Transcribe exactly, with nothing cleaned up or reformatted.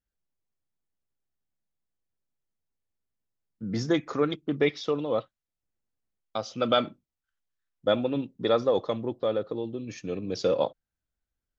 Bizde kronik bir bek sorunu var. Aslında ben ben bunun biraz da Okan Buruk'la alakalı olduğunu düşünüyorum. Mesela